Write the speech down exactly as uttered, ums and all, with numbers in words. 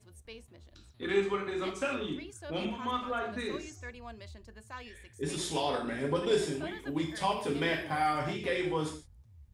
with space missions. It is what it is. I'm telling you. One month like this. Soyuz thirty-one mission to the Salyut six. It's a slaughter, man. But listen, we, we talked to Matt Powell. He gave us